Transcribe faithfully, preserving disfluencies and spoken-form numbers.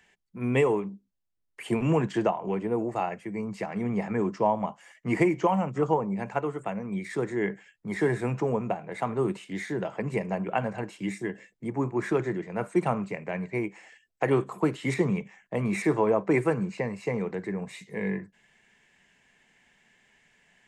没有屏幕的指导，我觉得无法去跟你讲，因为你还没有装嘛。你可以装上之后，你看它都是反正你设置你设置成中文版的，上面都有提示的，很简单，就按照它的提示一步一步设置就行，它非常简单。你可以，它就会提示你，哎，你是否要备份你现现有的这种呃